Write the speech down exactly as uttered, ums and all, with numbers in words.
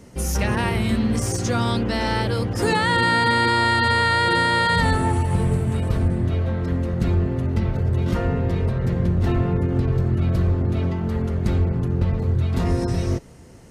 Sky in the strong battle cry.